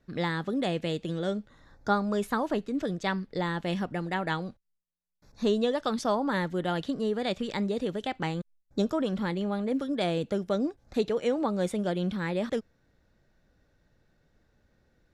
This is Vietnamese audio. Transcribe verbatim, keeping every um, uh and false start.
là vấn đề về tiền lương, còn mười sáu phẩy chín phần trăm là về hợp đồng lao động. Thì như các con số mà vừa rồi Khiết Nhi với Đại Thúy Anh giới thiệu với các bạn, những cú điện thoại liên quan đến vấn đề tư vấn thì chủ yếu mọi người xin gọi điện thoại để tư